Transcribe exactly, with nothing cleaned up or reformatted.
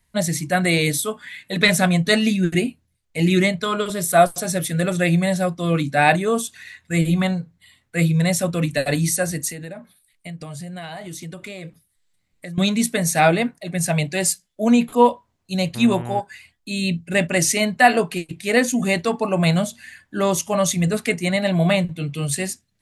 necesitan de eso. El pensamiento es libre, es libre en todos los estados, a excepción de los regímenes autoritarios, régimen, regímenes autoritaristas, etcétera. Entonces, nada, yo siento que es muy indispensable. El pensamiento es único, inequívoco y representa lo que quiere el sujeto, por lo menos los conocimientos que tiene en el momento. Entonces,